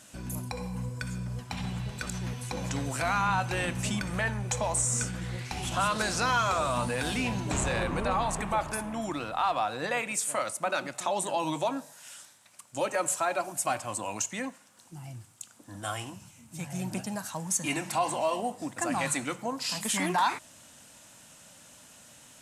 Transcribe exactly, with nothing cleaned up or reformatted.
Dorade, Pimentos, Parmesan, Linse mit der hausgemachten Nudel. Aber Ladies first. Madame, ihr habt tausend Euro gewonnen. Wollt ihr am Freitag um zweitausend Euro spielen? Nein. Nein? Wir Nein. gehen bitte nach Hause. Ihr nehmt tausend Euro? Gut, dann genau. sage ich herzlichen Glückwunsch. Dankeschön.